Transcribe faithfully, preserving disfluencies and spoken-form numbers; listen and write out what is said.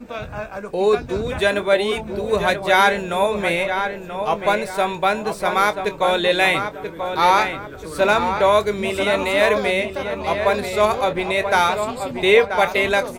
ओ दू जनवरी दू हजार नौ में अपन संबंध समाप्त क लेलनि आ स्लमडॉग मिलियनेयर में अपन सह अभिनेता देव पटेलक